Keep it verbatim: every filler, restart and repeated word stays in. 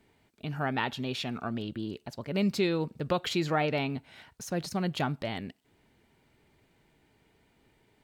in her imagination, or maybe, as we'll get into, the book she's writing. So I just want to jump in.